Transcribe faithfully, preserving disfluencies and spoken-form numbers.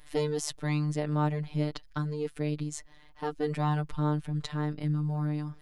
Famous springs at modern Hit on the Euphrates have been drawn upon from time immemorial.